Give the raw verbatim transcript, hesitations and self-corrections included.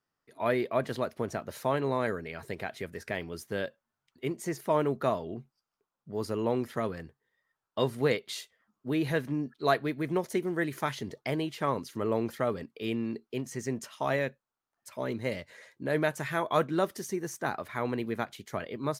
I I'd just like to point out the final irony, I think, actually, of this game was that Ince's final goal was a long throw-in, of which we have like we, we've not even really fashioned any chance from a long throw-in in Ince's entire time here. No matter how, I'd love to see the stat of how many we've actually tried. It must